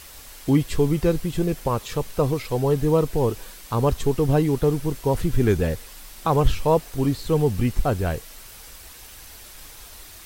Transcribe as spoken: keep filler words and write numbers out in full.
ওই ছবিটার পিছনে পাঁচ সপ্তাহ সময় দেওয়ার পর আমার ছোট ভাই ওটার উপর কফি ফেলে দেয়। আমার সব পরিশ্রমও বৃথা যায়।